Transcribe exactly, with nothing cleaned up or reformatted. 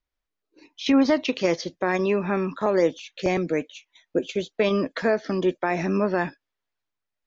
She was educated by Newnham College, Cambridge, which was been co-funded by her mother.